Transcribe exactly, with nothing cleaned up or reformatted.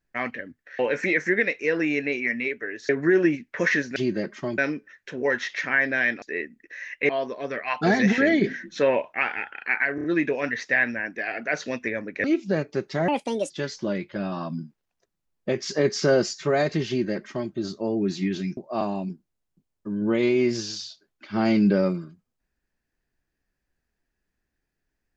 around him. Well, if you if you're gonna alienate your neighbors, it really pushes them, that Trump. them towards China and, and all the other opposition. I agree. So I I, I really don't understand that. that. That's one thing I'm against. I believe that the tariff thing is just like um, it's it's a strategy that Trump is always using. Um, raise kind of